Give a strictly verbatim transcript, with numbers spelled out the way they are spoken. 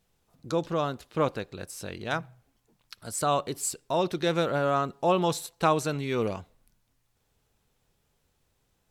GoPro and Protect, let's say, yeah? So it's altogether around almost one thousand euro.